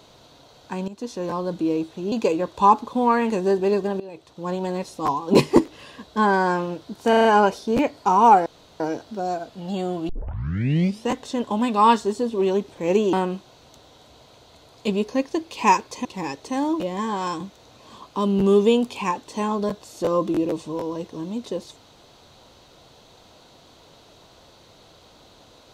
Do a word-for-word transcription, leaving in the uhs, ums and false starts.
I need to show y'all the B A P. Get your popcorn because this video is going to be like twenty minutes long. um, so here are the new section. Oh my gosh, this is really pretty. Um, if you click the cat cattail, yeah, a moving cattail. That's so beautiful. Like, let me just